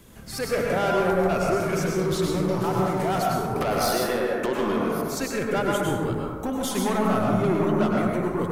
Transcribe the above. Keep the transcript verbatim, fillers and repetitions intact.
Secretário, é um prazer receber o senhor Harley Castro. Prazer é todo meu. Secretário Stupa, como o senhor avalia o andamento do processo?